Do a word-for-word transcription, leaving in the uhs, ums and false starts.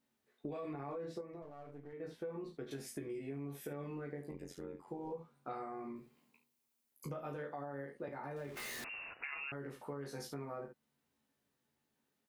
well knowledge on a lot of the greatest films, but just the medium of film, like I think it's really cool. Um, but other art, like I like art, of course. I spend a lot of